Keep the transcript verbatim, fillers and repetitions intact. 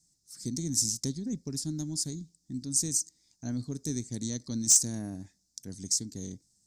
gente que necesita ayuda y por eso andamos ahí. Entonces, a lo mejor te dejaría con esta reflexión que